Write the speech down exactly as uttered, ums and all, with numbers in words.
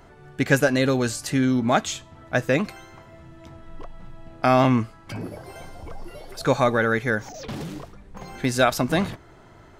because that Natal was too much, I think. Um, let's go Hog Rider right here. Can we zap something?